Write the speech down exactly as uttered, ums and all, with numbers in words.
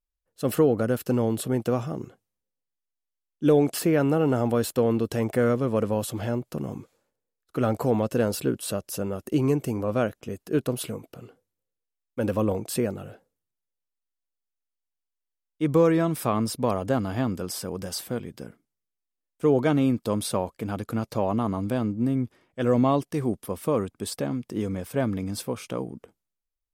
som frågade efter någon som inte var han. Långt senare när han var i stånd att tänka över vad det var som hänt honom skulle han komma till den slutsatsen att ingenting var verkligt utom slumpen. Men det var långt senare. I början fanns bara denna händelse och dess följder. Frågan är inte om saken hade kunnat ta en annan vändning eller om alltihop var förutbestämt i och med främlingens första ord.